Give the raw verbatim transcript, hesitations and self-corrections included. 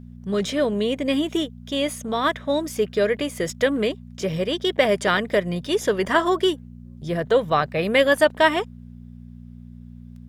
मुझे उम्मीद नहीं थी कि इस स्मार्ट होम सिक्योरिटी सिस्टम में चेहरे की पहचान करने की सुविधा होगी। यह तो वाकई में गज़ब का है।